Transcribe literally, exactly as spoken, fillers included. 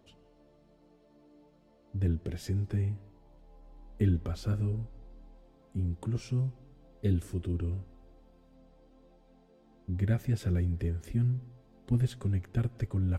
del presente, el pasado, incluso el futuro. Gracias a la intención puedes conectarte con la